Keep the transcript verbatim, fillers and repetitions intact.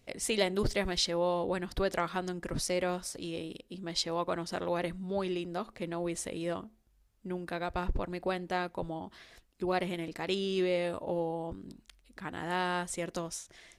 sí, la industria me llevó, bueno, estuve trabajando en cruceros y, y me llevó a conocer lugares muy lindos que no hubiese ido nunca capaz por mi cuenta, como lugares en el Caribe o Canadá, ciertos,